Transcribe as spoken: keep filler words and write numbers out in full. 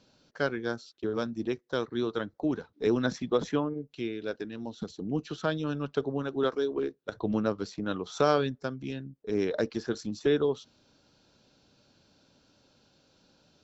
cargas que van directa al río Trancura. Es una situación que la tenemos hace muchos años en nuestra comuna Curarrehue, las comunas vecinas lo saben también, eh, hay que ser sinceros.